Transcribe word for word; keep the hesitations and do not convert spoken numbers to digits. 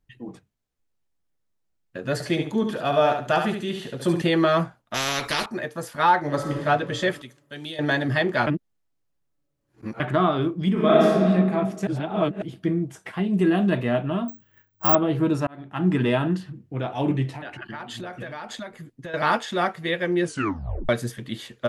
Gut. Das klingt gut, aber darf ich dich zum Thema äh, Garten etwas fragen, was mich gerade beschäftigt, bei mir in meinem Heimgarten? Na klar, wie du weißt, bin ich ja Kfz. Ja, ich bin kein gelernter Gärtner, aber ich würde sagen angelernt oder Der Autodidakt. Ratschlag, der Ratschlag, der Ratschlag wäre mir so, falls es für dich äh,